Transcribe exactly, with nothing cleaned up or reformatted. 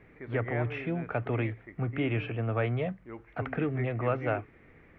я получил, который мы пережили на войне, открыл мне глаза.